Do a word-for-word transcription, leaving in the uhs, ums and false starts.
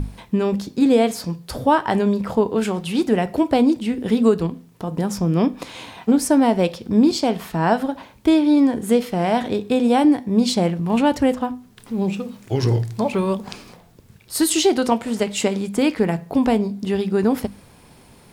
Donc il et elle sont trois à nos micros aujourd'hui de la compagnie du Rigodon, porte bien son nom. Nous sommes avec Michel Favre, Perrine Zeffer et Eliane Michel. Bonjour à tous les trois. Bonjour. Bonjour. Bonjour. Ce sujet est d'autant plus d'actualité que la compagnie du Rigodon fait